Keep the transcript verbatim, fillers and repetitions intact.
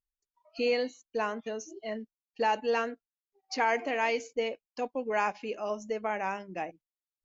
Hills, plateaus, and flatland characterize the topography of the barangay.